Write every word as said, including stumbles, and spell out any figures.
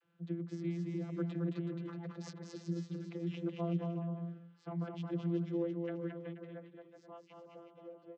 Duke seized the opportunity to practice his sophistication upon him, so much did he enjoy everything.